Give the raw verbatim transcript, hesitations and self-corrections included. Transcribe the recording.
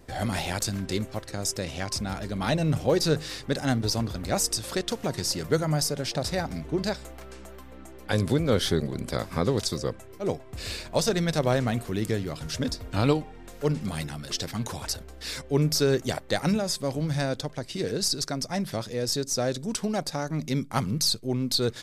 Hör mal Herten, dem Podcast der Hertener Allgemeinen. Heute mit einem besonderen Gast. Fred Tuplak ist hier, Bürgermeister der Stadt Herten. Guten Tag. Einen wunderschönen guten Tag. Hallo zusammen. Hallo. Außerdem mit dabei mein Kollege Joachim Schmidt. Hallo. Und mein Name ist Stefan Korte. Und äh, ja, der Anlass, warum Herr Tuplak hier ist, ist ganz einfach. Er ist jetzt seit gut hundert Tagen im Amt und äh,